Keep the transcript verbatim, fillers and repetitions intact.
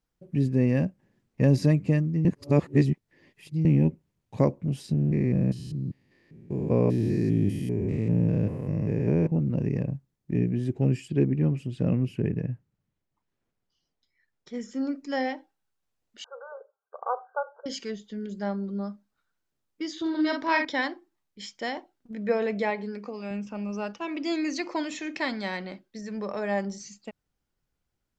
bizde ya. Ya sen kendini kalk bir şey yok. Kalkmışsın ya. O, e, bunlar ya. Bir- Bizi konuşturabiliyor musun sen onu söyle. Kesinlikle. Atsak keşke üstümüzden bunu. Bir sunum yaparken işte bir böyle gerginlik oluyor insanda zaten. Bir de İngilizce konuşurken yani bizim bu öğrenci sistemi.